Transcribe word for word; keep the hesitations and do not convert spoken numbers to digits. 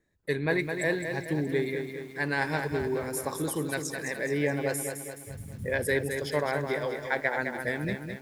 الملك قال هاتوه ليا، انا هاخده وهستخلصه لنفسي، انا هيبقى ليا انا بس، يبقى زي مستشار عندي او حاجه عندي، فاهمني؟